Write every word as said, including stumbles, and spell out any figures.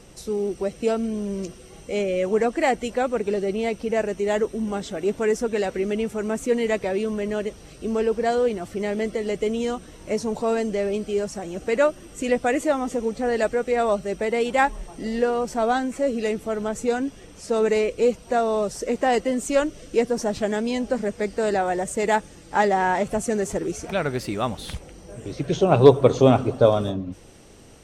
su cuestión eh, burocrática, porque lo tenía que ir a retirar un mayor, y es por eso que la primera información era que había un menor involucrado y no, finalmente el detenido es un joven de veintidós años. Pero si les parece vamos a escuchar de la propia voz de Pereira los avances y la información sobre estos, esta detención y estos allanamientos respecto de la balacera a la estación de servicio. Claro que sí, vamos. En principio son las dos personas que estaban en